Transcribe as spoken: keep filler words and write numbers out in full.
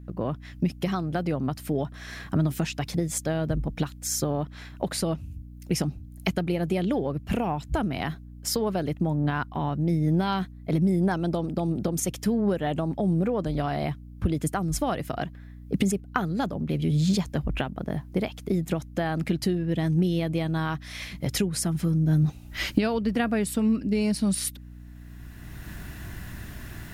Och mycket handlade ju om att få ja, men de första krisstöden på plats och också liksom, etablera dialog, prata med så väldigt många av mina, eller mina, men de, de, de sektorer, de områden jag är politiskt ansvarig för. I princip alla de blev ju jättehårt drabbade direkt. Idrotten, kulturen, medierna, trossamfunden. Ja, och det drabbar ju som, det är en sån st-